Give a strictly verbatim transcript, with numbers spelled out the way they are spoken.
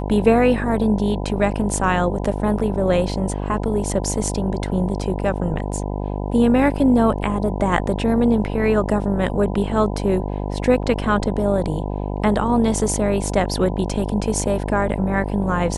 be very hard indeed to reconcile with the friendly relations happily subsisting between the two governments. The American note added that the German imperial government would be held to strict accountability, and all necessary steps would be taken to safeguard American lives